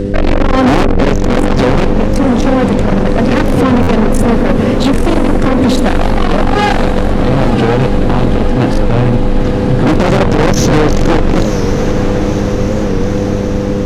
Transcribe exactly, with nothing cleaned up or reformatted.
To enjoy the tournament and have fun again with snooker. You feel accomplished that. I enjoyed it. I enjoyed the next game.